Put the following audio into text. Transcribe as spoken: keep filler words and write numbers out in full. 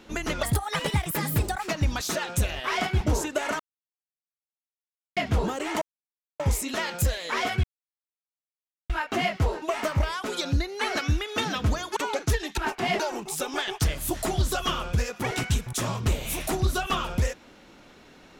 Mini pistola di la risassi dorme di machete. Usi da Maringo silete. My people. Madarawu ya nini na mimi na wewe tukatini Daru tuzamete. Fukuza mapepo kikipchoge. Fukuza mapepo